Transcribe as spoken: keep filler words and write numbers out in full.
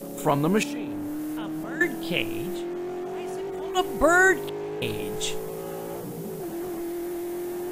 from the machine. A bird cage? Why is it called a bird cage?